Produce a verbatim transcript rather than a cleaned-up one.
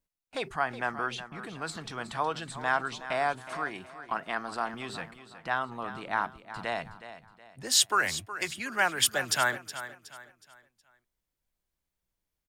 Hey Prime members, you can listen to Intelligence Matters ad-free on Amazon Music. Download the app today. This spring, if you'd rather spend time...